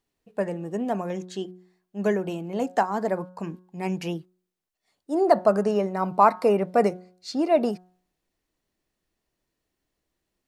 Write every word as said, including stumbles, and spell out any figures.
கேட்பதில் மிகுந்த மகிழ்ச்சி. உங்களுடைய நிலைத்த ஆதரவுக்கும் நன்றி. இந்த பகுதியில் நாம் பார்க்க இருப்பது ஷீரடி